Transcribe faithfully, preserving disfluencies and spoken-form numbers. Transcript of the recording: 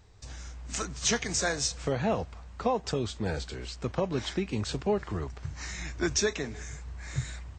The chicken says... For help, call Toastmasters, the public speaking support group. The chicken...